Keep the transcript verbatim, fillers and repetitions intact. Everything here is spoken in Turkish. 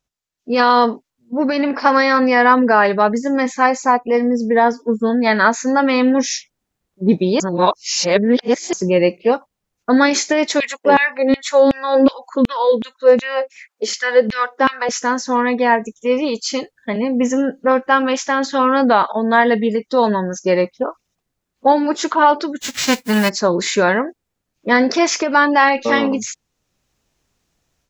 Ya bu benim kanayan yaram galiba. Bizim mesai saatlerimiz biraz uzun. Yani aslında memur gibiyiz. Ama çevrilmesi gerekiyor. Ama işte çocuklar günün çoğunluğunda okulda oldukları işlere dörtten beşten sonra geldikleri için hani bizim dörtten beşten sonra da onlarla birlikte olmamız gerekiyor. On buçuk altı buçuk şeklinde çalışıyorum. Yani keşke ben de erken Aa. gitsem.